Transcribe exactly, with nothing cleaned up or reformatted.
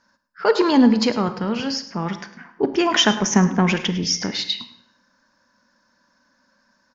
Chodzi mianowicie o to, że sport upiększa posępną rzeczywistość.